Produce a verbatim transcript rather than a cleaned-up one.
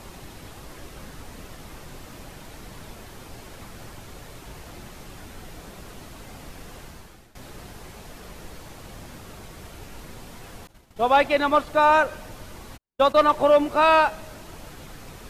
সবাইকে নমস্কার। যতন করমখা